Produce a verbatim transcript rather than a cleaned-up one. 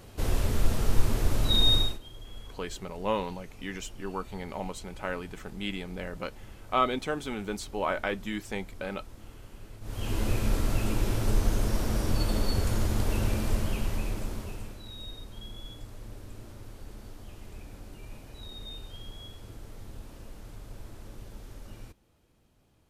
placement alone. Like you're just you're working in almost an entirely different medium there. But um, in terms of Invincible, I, I do think an